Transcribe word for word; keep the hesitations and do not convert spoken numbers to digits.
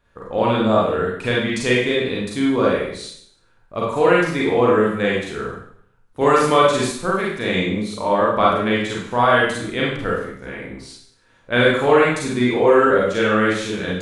on another can be taken in two ways, according to the order of nature, forasmuch as perfect things are by their nature prior to imperfect things, and according to the order of generation and